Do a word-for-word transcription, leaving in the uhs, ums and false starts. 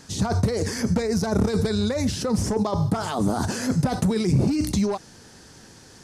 There is a revelation from above that will hit you.